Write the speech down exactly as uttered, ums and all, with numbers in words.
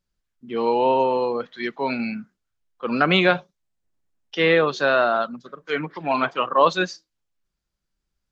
Yo estudio con, con una amiga que, o sea, nosotros tuvimos como nuestros roces